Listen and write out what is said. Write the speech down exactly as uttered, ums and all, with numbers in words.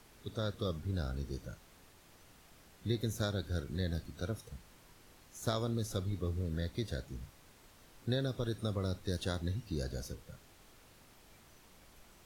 اطاع تو اب بھی نہ آنے دیتا، لیکن سارا گھر نینا کی طرف تھا۔ ساون میں سبھی بہویں میکے جاتی ہیں، نینا پر اتنا بڑا اتیاچار نہیں کیا جا سکتا۔